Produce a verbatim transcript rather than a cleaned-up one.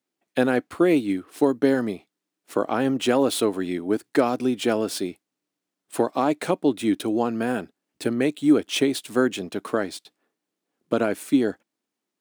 And I pray you, forbear me, for I am jealous over you with godly jealousy. For I coupled you to one man, to make you a chaste virgin to Christ. But I fear,